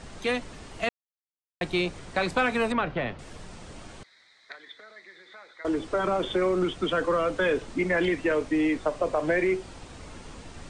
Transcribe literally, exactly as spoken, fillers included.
Και καλησπέρα κύριε Δήμαρχε. Καλησπέρα και σε εσάς. Καλησπέρα σε όλους τους ακροατές. Είναι αλήθεια ότι σε αυτά τα μέρη